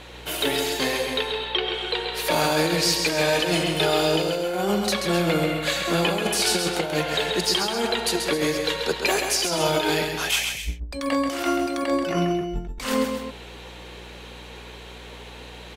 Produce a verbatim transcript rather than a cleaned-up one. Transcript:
Fire spreading all around my room. My world's so bright, it's hard to breathe, but that's alright. Hush.